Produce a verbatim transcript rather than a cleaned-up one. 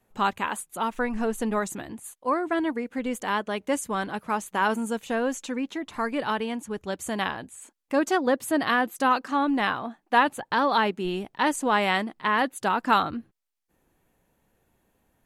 podcasts offering host endorsements, or run a reproduced ad like this one across thousands of shows to reach your target audience with Libsyn Ads. Go to libsyn ads dot com now. That's L I B S Y N ads dot com.